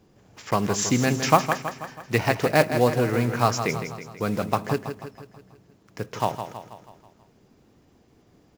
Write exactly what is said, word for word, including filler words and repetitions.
From the cement truck, they had to add water during casting when the bucket, the top.